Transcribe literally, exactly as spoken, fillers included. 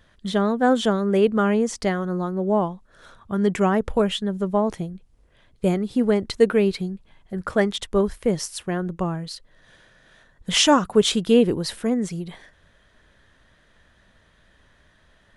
Jean Valjean laid Marius down along the wall, on the dry portion of the vaulting. Then he went to the grating and clenched both fists round the bars. The shock which he gave it was frenzied.